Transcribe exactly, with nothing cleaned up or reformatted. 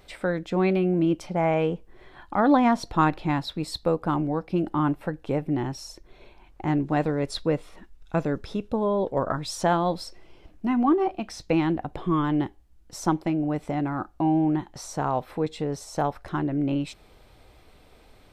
for joining me today. Our last podcast, we spoke on working on forgiveness and whether it's with other people or ourselves. And I want to expand upon something within our own self, which is self-condemnation.